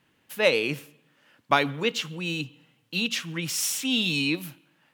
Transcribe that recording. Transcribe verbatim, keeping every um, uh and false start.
faith by which we each receive